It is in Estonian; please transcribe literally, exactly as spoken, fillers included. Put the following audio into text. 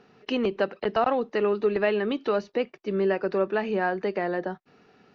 Kinnitab, et arutelul tuli välja mitu aspekti, millega tuleb lähiajal tegeleda.